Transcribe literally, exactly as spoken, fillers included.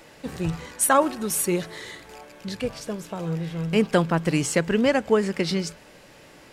Enfim, saúde do ser. De que, que estamos falando, Joana? Então, Patrícia, a primeira coisa que a gente